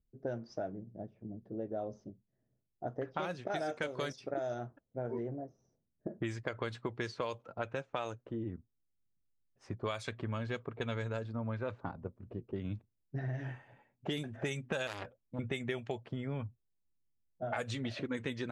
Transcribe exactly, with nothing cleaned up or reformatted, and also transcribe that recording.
tanto, sabe? Acho muito legal, assim. Até tinha Ah, que de parar, física talvez, quântica. pra, pra ver, mas. Física quântica, o pessoal até fala que se tu acha que manja é porque na verdade não manja nada, porque quem, quem tenta entender um pouquinho Ah, admite que não entende